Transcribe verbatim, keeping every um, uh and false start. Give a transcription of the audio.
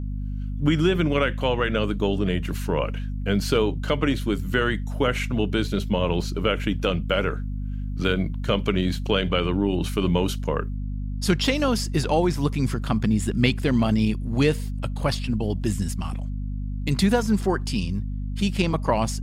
We live in what I call right now the golden age of fraud. And so companies with very questionable business models have actually done better than companies playing by the rules for the most part. So Chanos is always looking for companies that make their money with a questionable business model. In two thousand fourteen, he came across